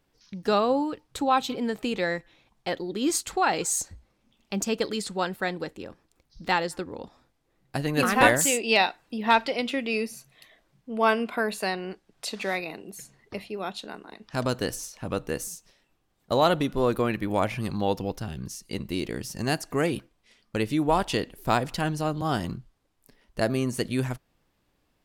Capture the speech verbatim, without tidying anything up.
Go to watch it in the theater at least twice and take at least one friend with you. That is the rule. I think that's you fair. Have to, yeah, you have to introduce one person to Dragons if you watch it online. How about this? How about this? A lot of people are going to be watching it multiple times in theaters, and that's great. But if you watch it five times online, that means that you have